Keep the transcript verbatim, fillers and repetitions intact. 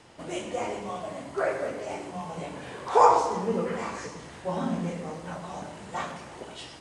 Big Daddy Mom and them, Great Great Daddy Mom and them, crossed the middle class. Well, honey, they wrote now called black boys.